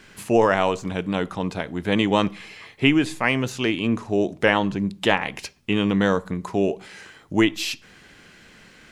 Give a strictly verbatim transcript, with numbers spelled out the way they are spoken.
four hours and had no contact with anyone. He was famously in court, bound and gagged in an American court, which